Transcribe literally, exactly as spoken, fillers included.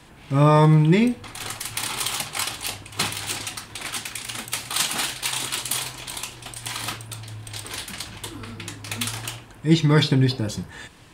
Ähm, nee. Ich möchte nicht essen.